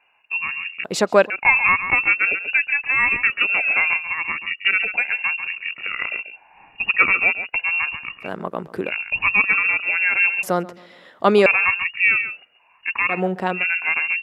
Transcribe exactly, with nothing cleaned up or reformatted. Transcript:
És akkor... talán magam külön. Viszont ami a munkám